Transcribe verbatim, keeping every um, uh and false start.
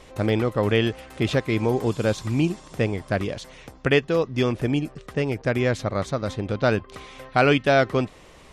Tamén no Caurel, que xa queimou outras mil cen hectáreas. Preto de once mil cen hectáreas arrasadas en total. A loita contra